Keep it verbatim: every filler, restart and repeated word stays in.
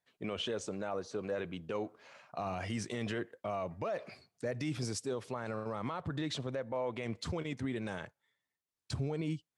you know, share some knowledge to him. That'd be dope. Uh, he's injured, uh, but that defense is still flying around. My prediction for that ball game, twenty-three to nine. twenty-three